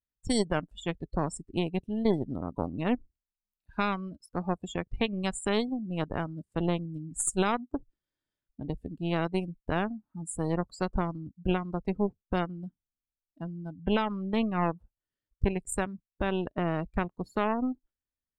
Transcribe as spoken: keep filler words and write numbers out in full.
tiden försökte ta sitt eget liv några gånger. Han ska ha försökt hänga sig med en förlängningssladd, men det fungerade inte. Han säger också att han blandat ihop en, en blandning av till exempel eh, kalkosan